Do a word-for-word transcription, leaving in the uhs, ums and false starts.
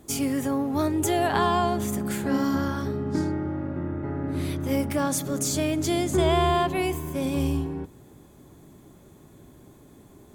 To the wonder of the cross, the gospel changes everything.